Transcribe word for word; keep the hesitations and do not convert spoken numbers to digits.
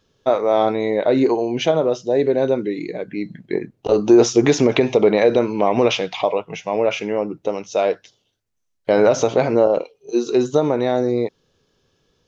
يعني اي، ومش انا بس، ده اي بني ادم بي بي بي- ده- اصل جسمك انت بني ادم معمول عشان يتحرك، مش معمول عشان يقعد بالثمان ساعات. يعني للاسف احنا الز- الزمن يعني.